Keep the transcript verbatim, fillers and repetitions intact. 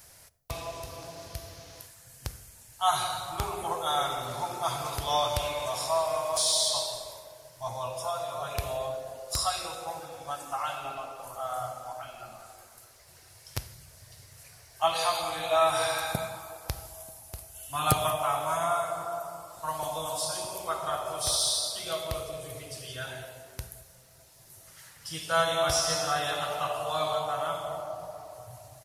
Ahlul Quran hum ahlullahi wa khassah wa huwal qadir aydan khairukum man ta'allama al-Quran wa 'allama. Alhamdulillah, malam pertama Ramadan seribu empat ratus tiga puluh tujuh Hijriah, kita di Masjid Raya At-Taqwa Mataram